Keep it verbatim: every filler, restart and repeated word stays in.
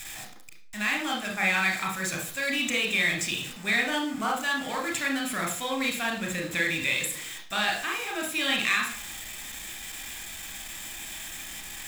And I love that Vionic offers a thirty-day guarantee. Wear them, love them, or return them for a full refund within thirty days. But I have a feeling after